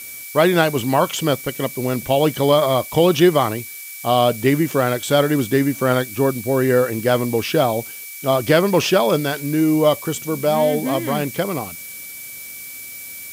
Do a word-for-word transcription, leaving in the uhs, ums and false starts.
Friday night was Mark Smith picking up the win. Paulie uh, Colagiovanni, uh, Davey Franek. Saturday was Davey Franek, Jordan Poirier, and Gavin Bochelle. Uh, Gavin Bochelle in that new uh, Christopher Bell, mm-hmm. uh, Brian Kemenon.